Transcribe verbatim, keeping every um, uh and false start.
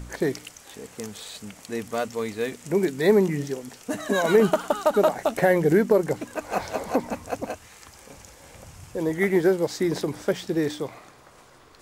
Craig. Check him, leave bad boys out. Don't get them in New Zealand. You know what I mean? Got that kangaroo burger. And the good news is we're seeing some fish today, so